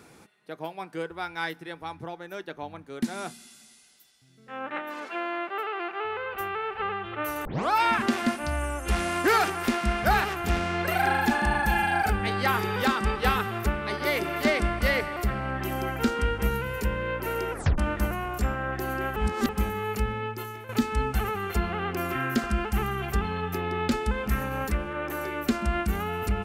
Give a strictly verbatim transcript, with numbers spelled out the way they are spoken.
เจ้าของวันเกิดว่าไงเตรียมความพร้อมไปเนอะเจ้าของวันเกิดเนอะไอ้ยายายาไอ้เย่เย่เย่